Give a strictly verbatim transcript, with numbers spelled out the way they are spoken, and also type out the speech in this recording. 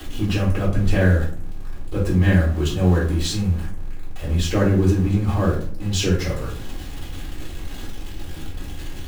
He jumped up in terror, but the mare was nowhere to be seen, and he started with a beating heart in search of her.